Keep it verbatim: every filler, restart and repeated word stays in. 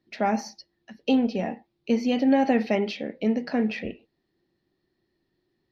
Trust of India is yet another venture in the country.